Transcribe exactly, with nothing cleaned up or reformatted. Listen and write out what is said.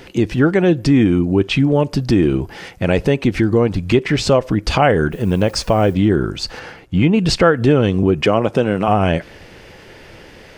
If you're going to do what you want to do, and I think if you're going to get yourself retired in the next five years, you need to start doing what Jonathan and I